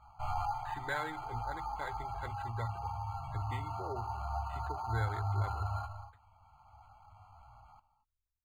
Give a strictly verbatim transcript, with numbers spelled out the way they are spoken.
She married an unexciting country doctor, and being bold, she took various levels.